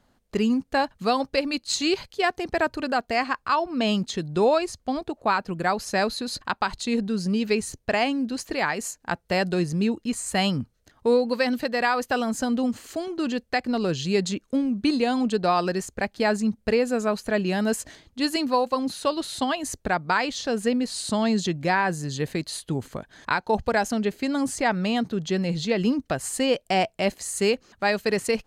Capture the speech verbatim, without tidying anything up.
trinta vão permitir que a temperatura da Terra aumente dois vírgula quatro graus Celsius a partir dos níveis pré-industriais até dois mil e cem. O governo federal está lançando um fundo de tecnologia de um bilhão de dólares para que as empresas australianas desenvolvam soluções para baixas emissões de gases de efeito estufa. A Corporação de Financiamento de Energia Limpa, C E F C, vai oferecer